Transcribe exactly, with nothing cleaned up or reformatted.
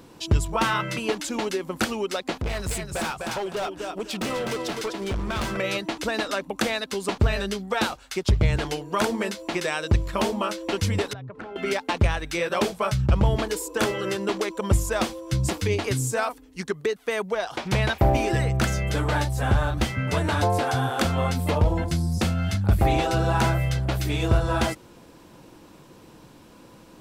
That's why I be intuitive and fluid like a fantasy bout. Hold up, what you doing with your foot in your mouth, man? Plan it like botanicals and plan a new route. Get your animal roaming, get out of the coma. Don't treat it like a phobia, I gotta get over. A moment is stolen in the wake of myself. So fear itself, you could bid farewell. Man, I feel it. The right time, when our time unfolds. I feel alive, I feel alive.